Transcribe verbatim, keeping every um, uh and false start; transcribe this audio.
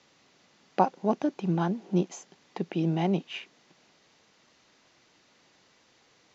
but water demand needs to be managed